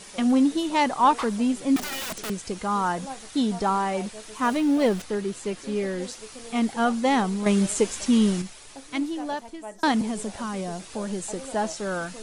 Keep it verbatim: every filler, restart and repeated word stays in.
And when he had offered these entities to God, he died, having lived thirty-six years, and of them reigned sixteen. And he left his son Hezekiah for his successor.